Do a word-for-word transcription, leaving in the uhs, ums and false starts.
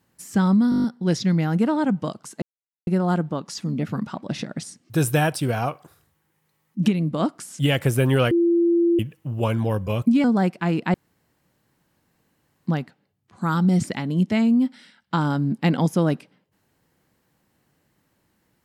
some uh, listener mail. I get a lot of books. I get a lot of books from different publishers. Does that you out? Getting books? Yeah, because then you're like, one more book. Yeah, like I, I like promise anything. Um, and also like